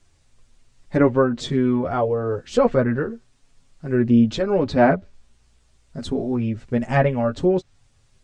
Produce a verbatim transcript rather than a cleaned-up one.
head over to our shelf editor under the General tab. That's what we've been adding our tools.